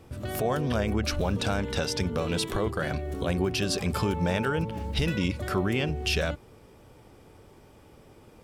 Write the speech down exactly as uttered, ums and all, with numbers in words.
Foreign Language One-Time Testing Bonus Program. Languages include Mandarin, Hindi, Korean, Japanese,